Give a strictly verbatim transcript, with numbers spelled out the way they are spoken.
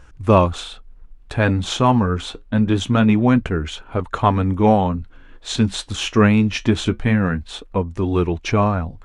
Thus, ten summers and as many winters have come and gone since the strange disappearance of the little child.